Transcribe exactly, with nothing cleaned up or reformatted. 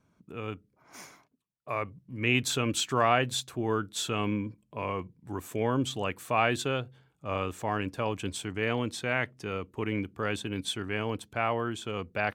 uh, uh, made some strides toward some uh, reforms like FISA, uh, the Foreign Intelligence Surveillance Act, uh, putting the president's surveillance powers uh, back